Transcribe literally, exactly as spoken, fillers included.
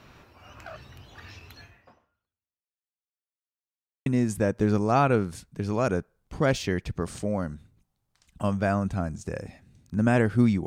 Is that there's a lot of there's a lot of pressure to perform on Valentine's Day, no matter who you